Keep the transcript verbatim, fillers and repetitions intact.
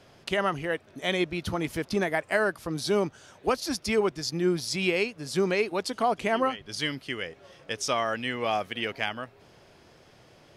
Camera, I'm here at N A B twenty fifteen. I got Eric from Zoom. What's this deal with this new Z eight, the Zoom eight? What's it called, camera? Q eight, the Zoom Q eight. It's our new uh, video camera.